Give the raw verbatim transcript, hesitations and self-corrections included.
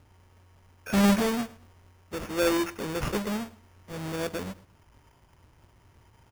Conger was raised in Michigan and Northern